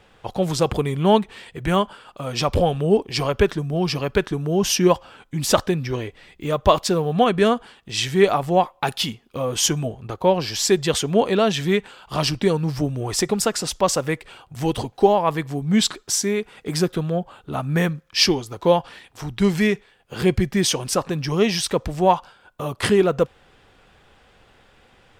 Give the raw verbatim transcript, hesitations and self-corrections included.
Alors quand vous apprenez une langue, eh bien, euh, j'apprends un mot, je répète le mot, je répète le mot sur une certaine durée. Et à partir d'un moment, eh bien, je vais avoir acquis euh, ce mot, d'accord? Je sais dire ce mot et là, je vais rajouter un nouveau mot. Et c'est comme ça que ça se passe avec votre corps, avec vos muscles. C'est exactement la même chose, d'accord? Vous devez répéter sur une certaine durée jusqu'à pouvoir euh, créer l'adaptation.